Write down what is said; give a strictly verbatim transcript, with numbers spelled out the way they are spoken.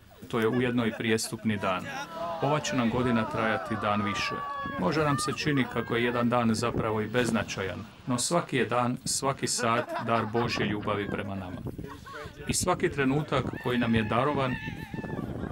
To je ujedno i prijestupni dan. Ova će nam godina trajati dan više. Možda nam se čini kako je jedan dan zapravo i beznačajan, no svaki je dan, svaki sat dar Božje ljubavi prema nama. I svaki trenutak koji nam je darovan